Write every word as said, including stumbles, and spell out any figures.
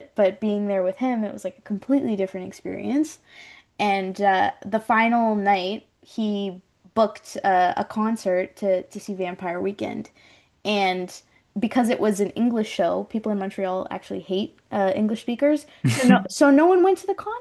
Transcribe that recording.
But being there with him, it was like a completely different experience. And uh, the final night, he booked uh, a concert to, to see Vampire Weekend. And because it was an English show, people in Montreal actually hate uh, English speakers. So no, so no one went to the concert.